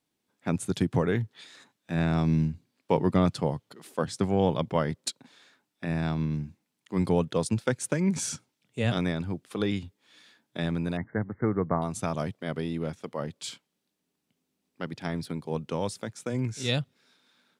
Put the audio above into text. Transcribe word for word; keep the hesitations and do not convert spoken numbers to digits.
hence the two-parter. Um, but we're going to talk, first of all, about um, when God doesn't fix things. Yeah. And then hopefully um, in the next episode we'll balance that out maybe with about maybe times when God does fix things. Yeah.